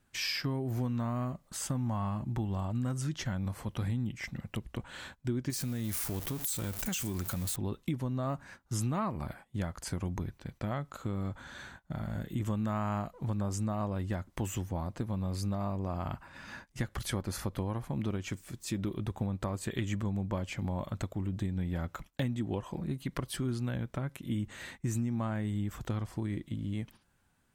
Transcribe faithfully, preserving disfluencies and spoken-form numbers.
що вона сама була надзвичайно фотогенічною. Тобто дивитися на її фото – це теж велика насолода. І вона знала, як це робити, так? І вона, вона знала, як позувати, вона знала, як працювати з фотографом. До речі, в цій документації ейч бі о ми бачимо таку людину, як Енді Ворхол, який працює з нею, так? І, і знімає її, фотографує її.